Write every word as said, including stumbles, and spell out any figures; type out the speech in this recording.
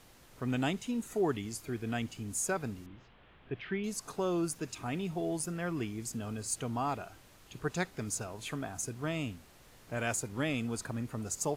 From the nineteen forties through the nineteen seventies, the trees closed the tiny holes in their leaves known as stomata to protect themselves from acid rain. That acid rain was coming from the sulfur